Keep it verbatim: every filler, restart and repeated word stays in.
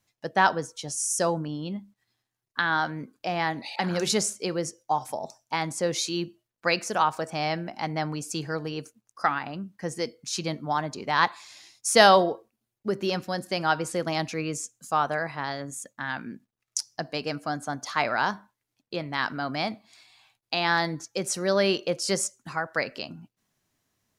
but that was just so mean. Um, and I mean, it was just, it was awful. And so she breaks it off with him, and then we see her leave crying because it she didn't want to do that. So with the influence thing, obviously Landry's father has um, a big influence on Tyra in that moment. And it's really, it's just heartbreaking.